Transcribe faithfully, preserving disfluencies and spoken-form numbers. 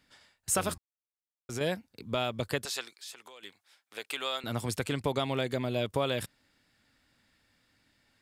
ספח זה בקטע של, של גולים, וכאילו אנחנו מסתכלים פה גם אולי גם על פה על